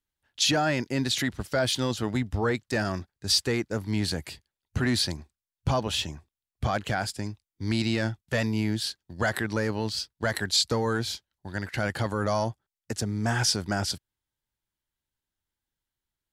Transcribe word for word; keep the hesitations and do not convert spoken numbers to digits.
Giant industry professionals where we break down the state of music, producing, publishing, podcasting, media, venues, record labels, record stores. We're going to try to cover it all. It's a massive, massive